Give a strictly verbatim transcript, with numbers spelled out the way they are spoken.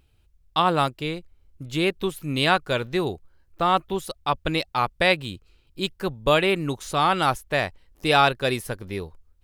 हालां-के, जे तुस नेहा करदे ओ, तां तुस अपने आपै गी इक बड़े नुकसान आस्तै त्यार करी सकदे ओ।